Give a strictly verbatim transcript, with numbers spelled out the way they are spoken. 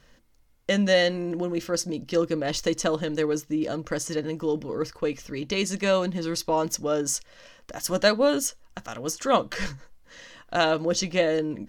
And then when we first meet Gilgamesh, they tell him there was the unprecedented global earthquake three days ago, and his response was, "That's what that was? I thought I was drunk." um, which again